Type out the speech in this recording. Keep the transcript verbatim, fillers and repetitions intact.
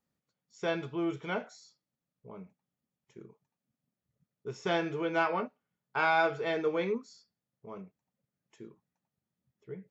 Send Blues connects. One, two. The Sens win that one. Avs and the Wings. One, two, three.